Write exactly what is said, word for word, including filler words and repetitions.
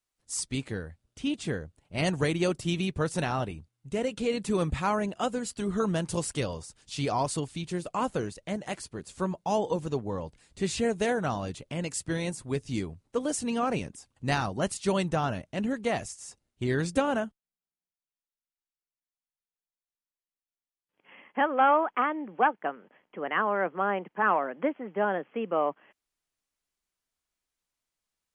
speaker, teacher, and radio T V personality. Dedicated to empowering others through her mental skills, she also features authors and experts from all over the world to share their knowledge and experience with you, the listening audience. Now, let's join Donna and her guests. Here's Donna. Hello and welcome to an hour of mind power. This is Donna Sebo.